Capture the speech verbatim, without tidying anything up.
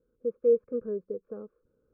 His face composed itself.